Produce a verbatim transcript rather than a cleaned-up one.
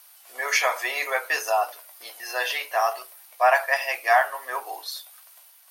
Meu chaveiro é pesado e desajeitado para carregar no meu bolso.